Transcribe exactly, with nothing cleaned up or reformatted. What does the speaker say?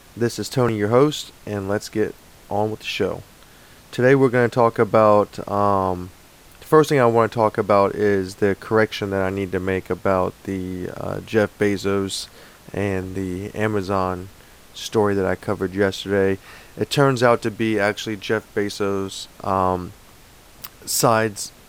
This is Tony, your host, and let's get on with the show. Today we're going to talk about, um, the first thing I want to talk about is the correction that I need to make about the uh, Jeff Bezos and the Amazon story that I covered yesterday. It turns out to be actually Jeff Bezos' um, side's